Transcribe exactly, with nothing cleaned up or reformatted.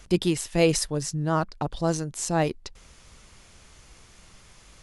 Dickie's face was not a pleasant sight.